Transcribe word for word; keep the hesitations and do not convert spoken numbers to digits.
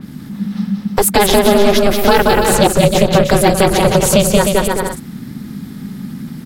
Скажи мне, что Фербакс я плачу только за тех, кто сидит.